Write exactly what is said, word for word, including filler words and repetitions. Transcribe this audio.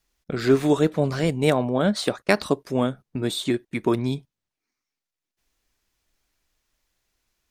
Je vous répondrai néanmoins sur quatre points, monsieur Pupponi.